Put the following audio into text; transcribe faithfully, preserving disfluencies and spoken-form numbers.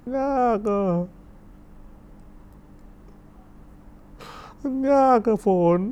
ยากอะยากอะฝน